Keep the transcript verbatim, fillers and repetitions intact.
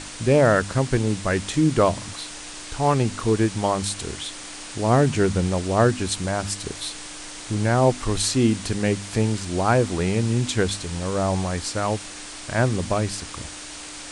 They are accompanied by two dogs, tawny-coated monsters, larger than the largest mastiffs, who now proceed to make things lively and interesting around myself and the bicycle.